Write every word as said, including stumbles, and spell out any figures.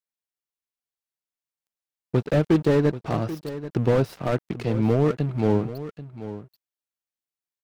With every day that passed, the boy's heart became more and more